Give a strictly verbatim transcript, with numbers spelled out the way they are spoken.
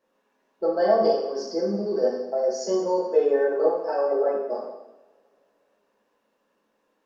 The landing was dimly lit by a single Bayer low-power light bulb.